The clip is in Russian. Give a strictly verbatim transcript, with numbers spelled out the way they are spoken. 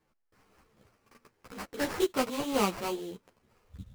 Спроси, как меня зовут.